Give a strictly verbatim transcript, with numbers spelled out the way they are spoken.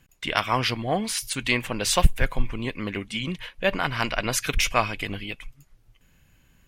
Die Arrangements zu den von der Software komponierten Melodien werden anhand einer Skriptsprache generiert.